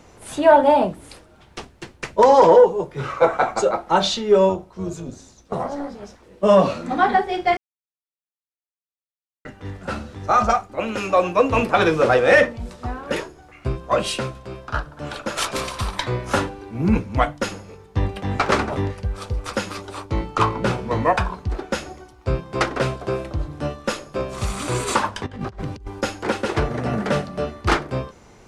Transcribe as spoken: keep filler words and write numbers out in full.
See your legs. Oh, oh okay. So, ashi o kuzusu. Oh. 오마타세. さあさあ、どんどんどんどん食べてくださいね。よし。うん、うまい。うまいうまい。